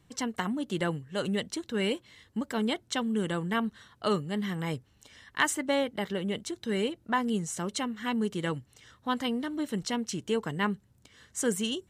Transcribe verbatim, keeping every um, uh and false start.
hai trăm tám mươi tỷ đồng lợi nhuận trước thuế, mức cao nhất trong nửa đầu năm ở ngân hàng này. a xê bê đạt lợi nhuận trước thuế ba nghìn sáu trăm hai mươi tỷ đồng, hoàn thành năm mươi phần trăm chỉ tiêu cả năm. Sở dĩ